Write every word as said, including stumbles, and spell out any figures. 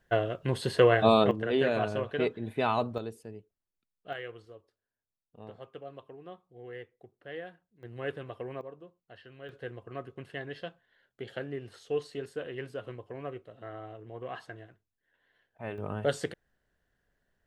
آآ نُص سِوا يعني آه، أو اللي تلات أرباع سِوا هي في كده. اللي فيها عضة لسه دي. أيوه بالضبط. آه. تحُط بقى المكرونة وكوباية من مَيّة المكرونة برضه، عشان مَيّة المكرونة بيكون فيها نشا، بيخلّي الSauce يلزق يلزق في المكرونة بيبقى الموضوع أحسن يعني. حلو بس ماشي. ك